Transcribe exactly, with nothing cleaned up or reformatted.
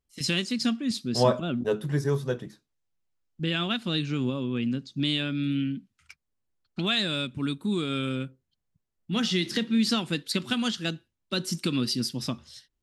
C'est sur Netflix en plus, bah, c'est Ouais, incroyable. il y a toutes les saisons sur Netflix. Mais en vrai, faudrait que je vois, why not. Mais euh, ouais, euh, pour le coup, euh, moi j'ai très peu eu ça en fait. Parce qu'après, moi je regarde pas de sitcom aussi, hein, c'est pour ça.